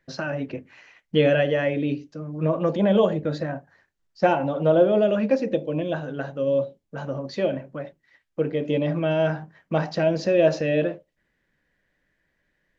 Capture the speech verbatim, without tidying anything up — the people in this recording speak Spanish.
¿sabes? Y que llegar allá y listo. No, no tiene lógica, o sea, o sea, no, no le veo la lógica si te ponen las, las dos, las dos opciones, pues, porque tienes más, más chance de hacer